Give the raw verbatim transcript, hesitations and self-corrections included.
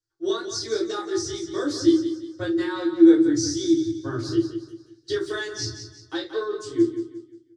Once you have not received mercy, but now you have received mercy. Dear friends, I urge you,